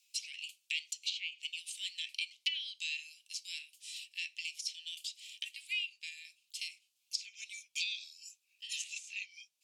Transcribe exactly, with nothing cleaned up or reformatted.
slightly bent shape, then you'll find that in elbow as well, uh, believe it or not, and a rainbow too. So when you bow, it's the same